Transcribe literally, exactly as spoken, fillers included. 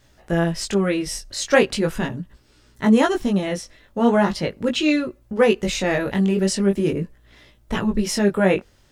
the stories straight to your phone. And the other thing is, while we're at it, would you rate the show and leave us a review? That would be so great.